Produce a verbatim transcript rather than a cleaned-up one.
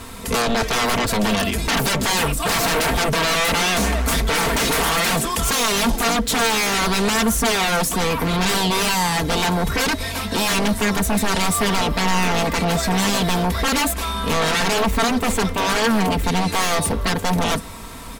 en la Trabajadora Centenario. Sí, este ocho de marzo se conmemora el Día de la Mujer y en esta ocasión se va a realizar el Pleno Internacional de Mujeres. Eh, habrá diferentes actividades en diferentes partes de la